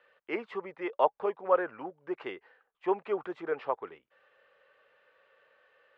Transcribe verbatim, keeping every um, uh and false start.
এই ছবিতে অক্ষয় কুমারের লুক দেখে চমকে উঠেছিলেন সকলেই।